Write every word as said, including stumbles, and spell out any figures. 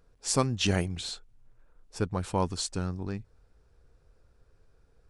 "Son James," said my father sternly,